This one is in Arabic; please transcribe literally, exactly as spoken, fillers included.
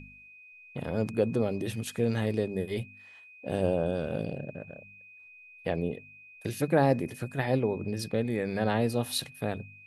يعني انا بجد ما عنديش مشكله نهائي، لان ايه، آه يعني الفكره عادي، الفكره حلوه بالنسبه لي، ان انا عايز افصل فعلا.